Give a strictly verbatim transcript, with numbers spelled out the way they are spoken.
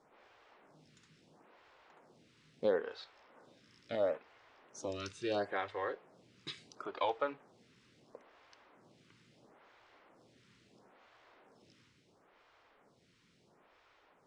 There it is. Alright, so that's the icon for it. Click open.